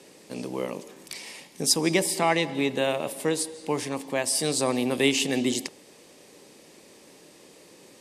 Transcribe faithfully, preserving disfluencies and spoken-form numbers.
in the world. And so we get started with a first portion of questions on innovation and digital.